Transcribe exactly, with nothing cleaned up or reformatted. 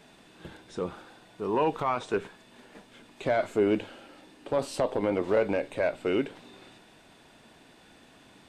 So the low cost of cat food plus supplement of redneck cat food